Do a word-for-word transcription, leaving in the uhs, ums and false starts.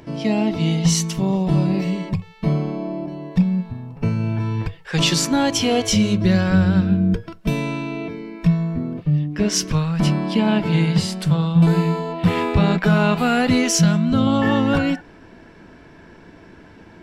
Я весь твой. Хочу знать я тебя, Господь, я весь твой. Поговори со мной.